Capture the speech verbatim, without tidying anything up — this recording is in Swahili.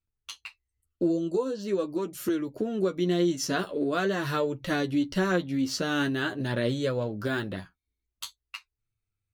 Uongozi wa Godfrey Lukungwa Binaisa wala hautajwi tajwi sana na raia wa Uganda.